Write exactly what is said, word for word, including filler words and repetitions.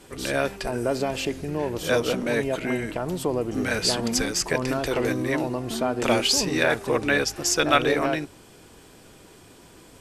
Yani lazer şeklinde olursa olsun bunu yapma imkanınız olabilir. Yani kornea kalınlığı ona müsaade ediyor.